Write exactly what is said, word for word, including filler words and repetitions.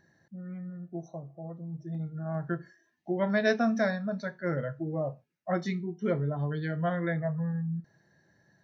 อืม กูขอโทษจริง ๆ นะ คือกูก็ไม่ได้ตั้งใจให้มันจะเกิดอะ กูแบบ เอาจริงกูเผื่อเวลาไว้เยอะมากเลยนะมึง